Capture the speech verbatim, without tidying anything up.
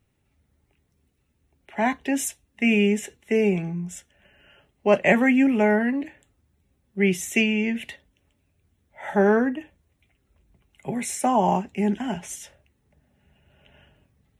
Practice these things. Whatever you learned, received, heard, or saw in us.